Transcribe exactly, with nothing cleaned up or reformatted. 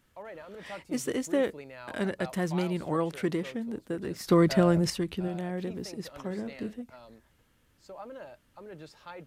Is, is there a, a Tasmanian oral tradition that, that the storytelling, the circular narrative is, is part of, do you think? Um, so I'm going to I'm going to just hide